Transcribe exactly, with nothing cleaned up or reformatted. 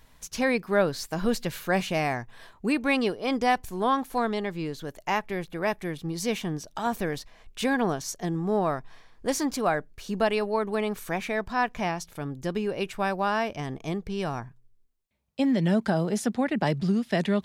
It's Terry Gross, the host of Fresh Air. We bring you in-depth, long-form interviews with actors, directors, musicians, authors, journalists, and more. Listen to our Peabody Award-winning Fresh Air podcast from W H Y Y and N P R. In the NoCo is supported by Blue Federal